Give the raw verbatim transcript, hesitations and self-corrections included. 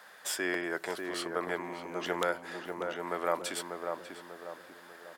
si, jakým způsobem je můžeme, můžeme v rámci, v rámci